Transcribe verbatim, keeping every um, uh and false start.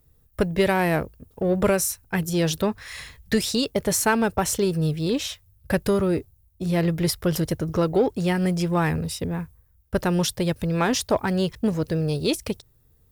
подбирая образ, одежду. Духи — это самая последняя вещь, которую, я люблю использовать этот глагол, я надеваю на себя. Потому что я понимаю, что они, ну вот у меня есть какие-то